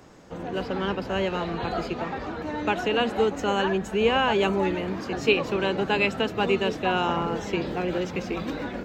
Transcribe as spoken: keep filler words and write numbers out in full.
La setmana passada ja vam participar. Per ser les dotze del migdia hi ha moviment, sí, sí, sobretot aquestes petites que sí, la veritat és que sí.